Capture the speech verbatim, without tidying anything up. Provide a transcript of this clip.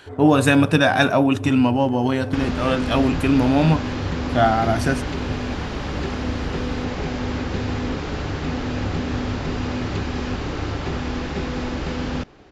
هو زي ما طلع قال اول كلمه بابا، وهي طلعت قالت اول كلمه ماما، فعلى اساس.